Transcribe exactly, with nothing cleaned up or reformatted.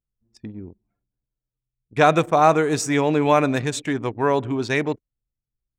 to you. God the Father is the only one in the history of the world who was able to